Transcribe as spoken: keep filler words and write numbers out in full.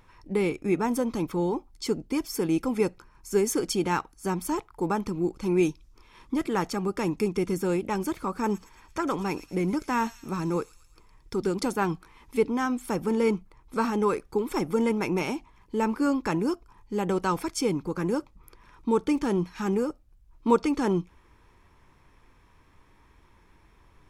để Ủy ban nhân dân thành phố trực tiếp xử lý công việc dưới sự chỉ đạo, giám sát của Ban Thường vụ Thành ủy, nhất là trong bối cảnh kinh tế thế giới đang rất khó khăn, tác động mạnh đến nước ta và Hà Nội. Thủ tướng cho rằng Việt Nam phải vươn lên và Hà Nội cũng phải vươn lên mạnh mẽ, làm gương cả nước, là đầu tàu phát triển của cả nước. Một tinh thần Hà nước, một tinh thần